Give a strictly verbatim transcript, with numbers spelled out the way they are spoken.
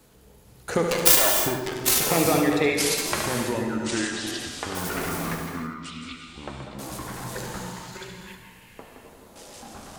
Cook. Depends on your taste. Depends on your taste.